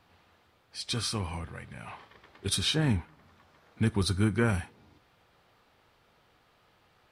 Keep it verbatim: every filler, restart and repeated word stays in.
It's just so hard right now. It's a shame. Nick was a good guy.